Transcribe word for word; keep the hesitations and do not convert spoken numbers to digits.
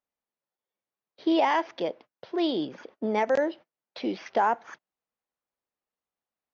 He asked it, please, never to stop